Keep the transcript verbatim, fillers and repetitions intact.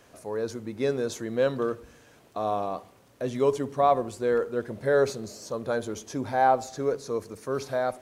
For as we begin this, remember, uh, as you go through Proverbs, there, there are comparisons. Sometimes there's two halves to it. So if the first half